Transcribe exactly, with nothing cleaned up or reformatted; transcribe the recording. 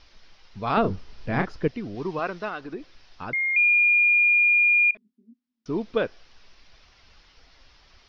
Wow, tax கட்டி ஒரு வாரம் தான் ஆகுது. சூப்பர்.